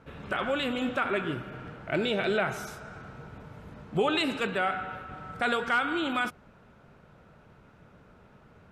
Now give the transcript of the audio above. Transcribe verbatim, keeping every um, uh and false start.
Tak boleh minta lagi. Ini hak last. Boleh ke tak kalau kami masuk